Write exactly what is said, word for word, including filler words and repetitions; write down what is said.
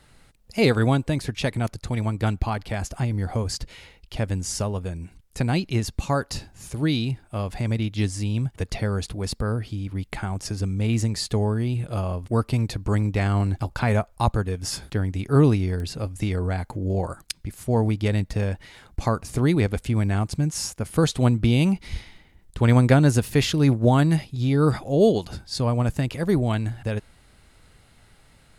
Hey everyone, thanks for checking out the twenty-one Gun Podcast. I am your host, Kevin Sullivan. Tonight is part three of Hamidi Jazim, the terrorist whisperer. He recounts his amazing story of working to bring down al-Qaeda operatives during the early years of the Iraq War. Before we get into part three, we have a few announcements. The first one being twenty-one Gun is officially one year old. So I want to thank everyone that